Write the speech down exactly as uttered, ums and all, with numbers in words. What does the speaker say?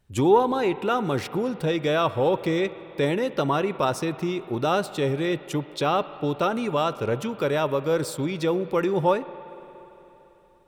જોવામાં એટલા મશગૂલ થઈ ગયા હો કે, તેણે તમારી પાસેથી ઉદાસ ચહેરે ચૂપચાપ પોતાની વાત રજૂ કર્યા વગર સૂઈ જવું પડ્યું હોય?